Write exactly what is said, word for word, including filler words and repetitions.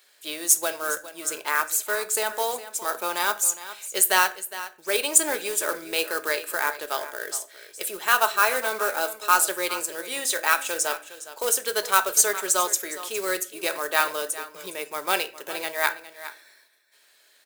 views when we're using apps, for example, smartphone apps, is that ratings and reviews are make or break for app developers. If you have a higher number of positive ratings and reviews, your app shows up closer to the top of search results for your keywords, you get more downloads, you make more money, depending on your app.